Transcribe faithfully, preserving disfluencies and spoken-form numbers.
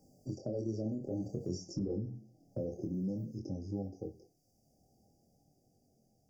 Il travaille désormais pour l'entreprise Stylon, alors que lui-même est en vous en fait.